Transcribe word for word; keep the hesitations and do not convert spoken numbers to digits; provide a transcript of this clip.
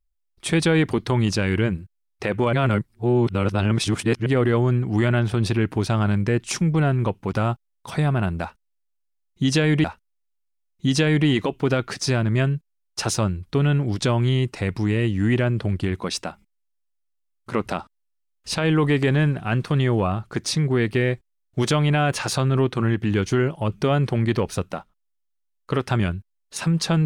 최저의 보통 이자율은 대부하여 넓고 넓다는 어려운 우연한 손실을 보상하는 데 충분한 것보다 커야만 한다. 이자율이 이자율이 이것보다 크지 않으면 자선 또는 우정이 대부의 유일한 동기일 것이다. 그렇다. 샤일록에게는 안토니오와 그 친구에게 우정이나 자선으로 돈을 빌려줄 어떠한 동기도 없었다. 그렇다면 삼천